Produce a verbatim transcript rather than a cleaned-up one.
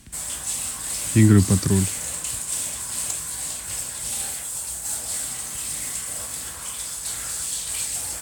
Игры Патруль.